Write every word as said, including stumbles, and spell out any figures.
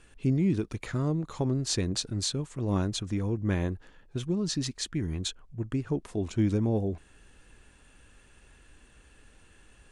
He knew that the calm common sense and self-reliance of the old man, as well as his experience, would be helpful to them all.